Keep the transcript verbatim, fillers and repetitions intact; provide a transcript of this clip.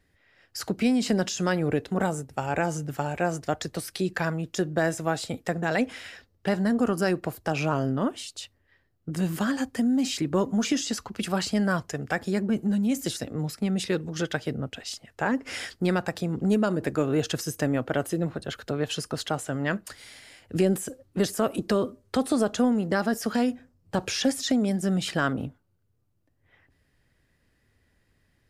Skupienie się na trzymaniu rytmu raz, dwa, raz, dwa, raz, dwa, czy to z kijkami, czy bez właśnie i tak dalej. Pewnego rodzaju powtarzalność wywala te myśli, bo musisz się skupić właśnie na tym, tak? I jakby, no nie jesteś, mózg nie myśli o dwóch rzeczach jednocześnie, tak? Nie ma takiej, nie mamy tego jeszcze w systemie operacyjnym, chociaż kto wie, wszystko z czasem, nie? Więc wiesz co, i to, to co zaczęło mi dawać, słuchaj, ta przestrzeń między myślami.